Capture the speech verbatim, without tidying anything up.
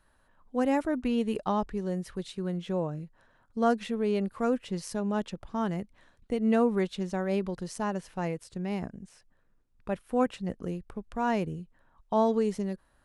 Whatever be the opulence which you enjoy, luxury encroaches so much upon it that no riches are able to satisfy its demands. But fortunately propriety, always in